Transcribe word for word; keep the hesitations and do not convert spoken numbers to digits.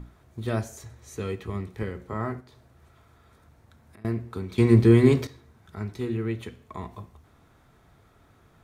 just so it won't tear apart, and continue doing it until you reach uh,